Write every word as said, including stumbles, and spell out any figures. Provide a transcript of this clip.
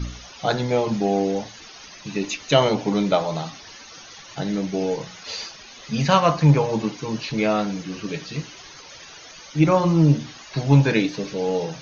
아니면 뭐 이제 직장을 고른다거나 아니면 뭐 이사 같은 경우도 좀 중요한 요소겠지? 이런 부분들에 있어서